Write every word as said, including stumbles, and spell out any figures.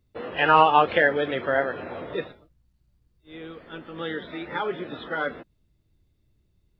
And I'll, I'll carry it with me forever. It's you unfamiliar seat. How would you describe